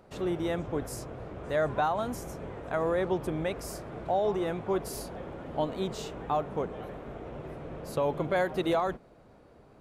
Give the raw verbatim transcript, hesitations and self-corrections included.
Actually, the inputs, they're balanced, and we're able to mix all the inputs on each output. So compared to the R